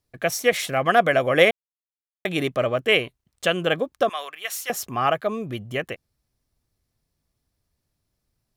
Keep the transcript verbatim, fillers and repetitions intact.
कर्णाटकस्य श्रवणबेळगोळे, खण्डगिरिपर्वते चन्द्रगुप्तमौर्यस्य स्मारकं विद्यते।